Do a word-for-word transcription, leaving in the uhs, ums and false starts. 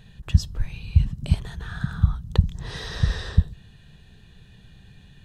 Just breathe in and out.